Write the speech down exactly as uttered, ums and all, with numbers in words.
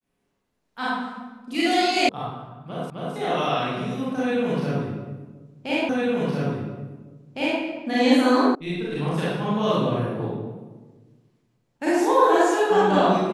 あ、牛丼入れ。あ、ま、松屋は牛丼食べるもんちゃうで。え食べるもんちゃうで。え何屋さん？え、だって松屋ハンバーガーやろ？え、そうなん知らなかった。ハンバーグ